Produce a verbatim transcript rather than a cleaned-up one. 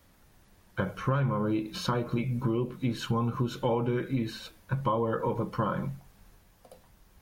A primary cyclic group is one whose order is a power of a prime.